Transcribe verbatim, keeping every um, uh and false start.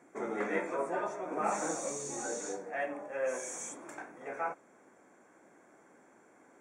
Je neemt een volle slok water en uh, je gaat...